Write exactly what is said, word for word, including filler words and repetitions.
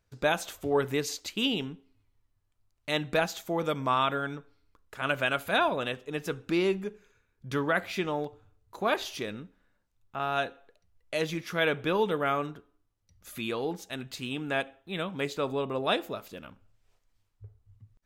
best for this team and best for the modern kind of N F L. And, it, and it's a big directional question uh, as you try to build around Fields and a team that, you know, may still have a little bit of life left in them.